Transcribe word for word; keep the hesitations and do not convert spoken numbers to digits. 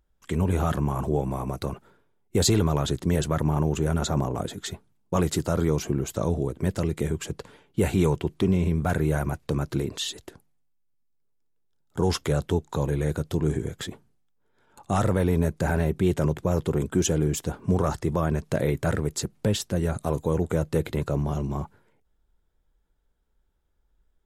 Kin oli harmaan huomaamaton, ja silmälasit mies varmaan uusi aina samanlaisiksi. Valitsi tarjoushyllystä ohuet metallikehykset ja hiotutti niihin värjäämättömät linssit. Ruskea tukka oli leikattu lyhyeksi. Arvelin, että hän ei piitannut parturin kyselyistä, murahti vain, että ei tarvitse pestä ja alkoi lukea tekniikan maailmaa.